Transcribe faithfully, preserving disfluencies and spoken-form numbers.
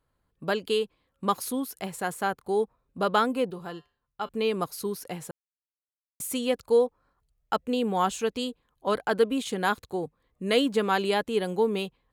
بلکہ مخصوص احساسات کو ببانگ دہل اپنے مخصوص احساسات حیثیت کو اپنی معاشرتی اور ادبی شناخت کو نئی جمالیاتی رنگوں میں